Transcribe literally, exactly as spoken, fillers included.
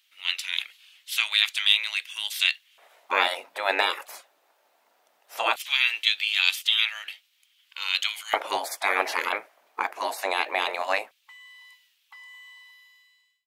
one time. So we have to manually pulse it by doing that. So let's go ahead and do the uh, standard uh, Dover Impulse down chime by pulsing it manually.